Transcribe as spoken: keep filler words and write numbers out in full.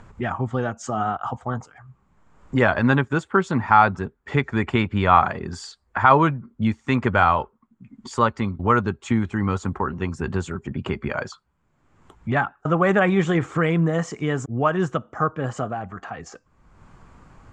yeah, hopefully that's a helpful answer. Yeah, and then if this person had to pick the K P Is, how would you think about selecting what are the two, three most important things that deserve to be K P Is? Yeah, the way that I usually frame this is, what is the purpose of advertising?